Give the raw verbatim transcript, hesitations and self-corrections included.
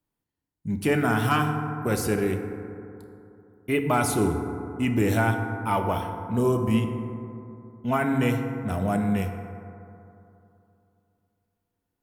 nke na ha kwesịrị ịkpaso ibe ha agwa n'obi nwanne na nwanne.